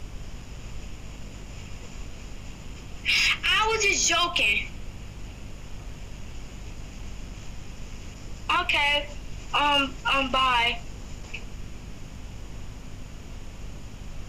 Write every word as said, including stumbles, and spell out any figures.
I was just joking. Okay. Um, um, bye.